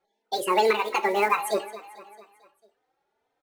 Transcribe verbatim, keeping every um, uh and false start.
e Isabel Margarita Toledo García.